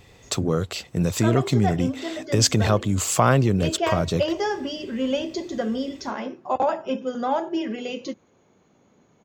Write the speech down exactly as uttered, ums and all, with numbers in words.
to work in the theater community. The this can help you find your next project. It can either be related to the meal time or it will not be related